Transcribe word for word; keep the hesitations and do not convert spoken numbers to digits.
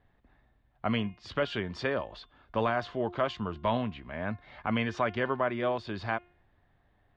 I mean, especially in sales. The last four customers boned you, man. I mean, it's like everybody else is happy.